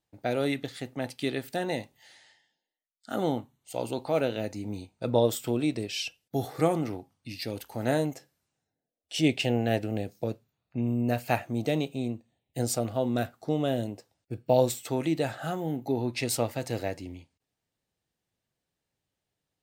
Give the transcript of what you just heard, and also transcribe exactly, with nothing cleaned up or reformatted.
برای به خدمت گرفتن همون سازوکار قدیمی و باز تولیدش بحران رو ایجاد کنند، کیه که ندونه با نفهمیدن این انسان‌ها محکومند به باز تولید همون گوه و کثافت قدیمی.